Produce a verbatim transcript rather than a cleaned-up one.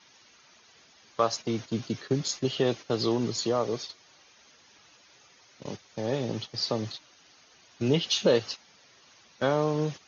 Was, die, die, die künstliche Person des Jahres? Okay, interessant. Nicht schlecht. Ähm,